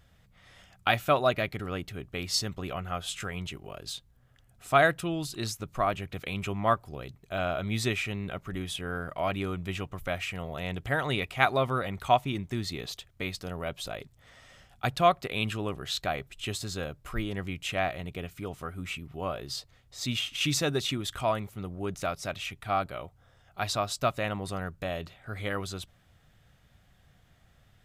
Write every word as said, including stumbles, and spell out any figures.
I felt like I could relate to it based simply on how strange it was. Fire Tools is the project of Angel Mark Lloyd, uh, a musician, a producer, audio and visual professional, and apparently a cat lover and coffee enthusiast based on her website. I talked to Angel over Skype just as a pre-interview chat and to get a feel for who she was. See, she said that she was calling from the woods outside of Chicago. I saw stuffed animals on her bed. Her hair was as